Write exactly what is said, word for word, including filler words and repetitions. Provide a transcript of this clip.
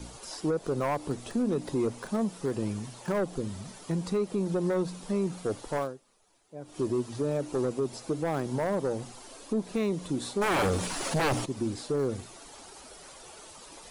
slip an opportunity of comforting, helping, and taking the most painful part after the example of its divine model, who came to serve, not to be served.